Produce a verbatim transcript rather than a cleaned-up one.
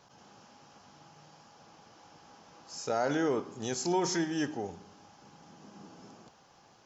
салют не слушай вику